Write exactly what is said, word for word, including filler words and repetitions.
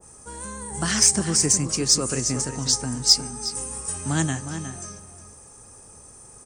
Basta você sentir sua presença constante. Mana.